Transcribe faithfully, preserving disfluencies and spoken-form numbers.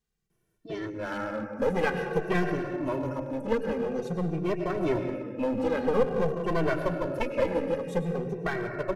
Dạ. Thì là bởi vì là thực ra thì mọi người học những lớp này mọi người sẽ không ghi ghép quá nhiều, mình chỉ là lớp thôi, cho nên là không cần thiết phải mình cho học sinh từ trước bàn là phải có